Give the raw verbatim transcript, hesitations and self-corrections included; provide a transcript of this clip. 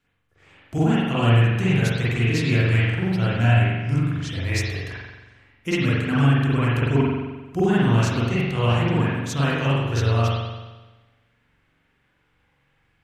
Puheenalainen tehdas tekee vesijärveen runsain määrin myrkyllisiä nesteitä. Esimerkkinä mainittakoon, että kun puheenalaisella tehtaalla hevonen sai alkukesällä